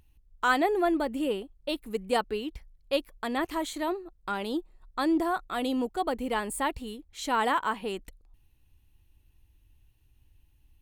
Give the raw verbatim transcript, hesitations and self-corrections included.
आनंदवनमध्ये एक विद्यापीठ, एक अनाथाश्रम आणि अंध आणि मूकबधिरांसाठी शाळा आहेत.